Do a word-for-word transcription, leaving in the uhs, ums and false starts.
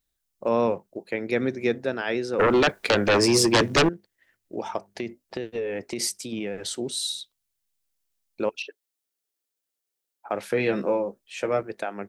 اه وكان جامد جدا، عايز اقول لك كان لذيذ جدا. وحطيت آه، تيستي آه، صوص. لو ش- حرفيا اه الشبه بتاع